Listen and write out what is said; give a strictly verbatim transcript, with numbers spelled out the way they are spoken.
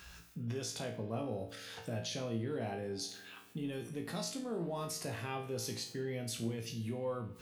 this type of level that Shelly you're at is, you know, the customer wants to have this experience with your